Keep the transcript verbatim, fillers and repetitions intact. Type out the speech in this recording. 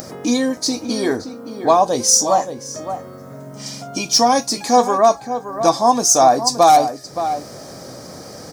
ear to ear while they slept. He tried to cover up the homicides by